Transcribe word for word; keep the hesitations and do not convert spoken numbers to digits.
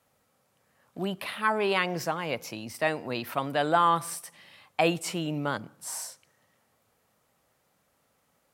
We carry anxieties, don't we, from the last eighteen months.